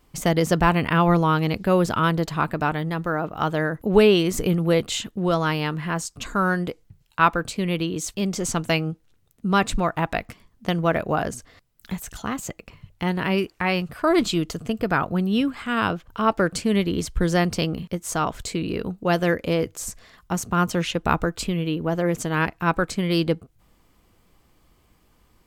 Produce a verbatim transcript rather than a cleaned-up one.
said is about an hour long, and it goes on to talk about a number of other ways in which will.i.am has turned opportunities into something much more epic than what it was. It's classic. And I, I encourage you to think about when you have opportunities presenting itself to you, whether it's a sponsorship opportunity, whether it's an opportunity to